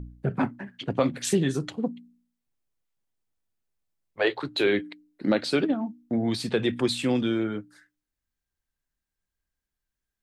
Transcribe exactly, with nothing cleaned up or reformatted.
T'as pas, t'as pas maxé les autres trous? Bah écoute, euh, maxe-les, hein. Ou si t'as des potions de.